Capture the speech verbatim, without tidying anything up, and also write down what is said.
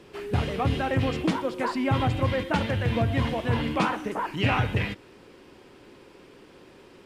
La levantaremos juntos, que si amas tropezarte, tengo a tiempo de mi parte y arte.